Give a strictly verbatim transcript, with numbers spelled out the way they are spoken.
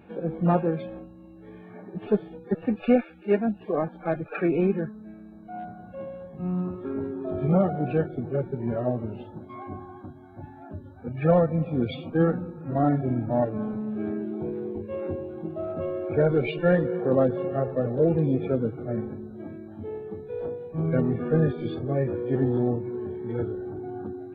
as mothers. It's a, it's a gift given to us by the Creator. Do not reject the death of your elders, but draw it into your spirit, mind, and body. Gather strength for life out by holding each other tight, that we finish this life-giving road together.